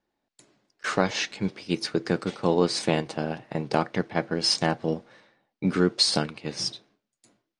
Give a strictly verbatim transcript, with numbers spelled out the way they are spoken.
Crush competes with Coca-Cola's Fanta and Doctor Pepper's Snapple Group's Sunkist.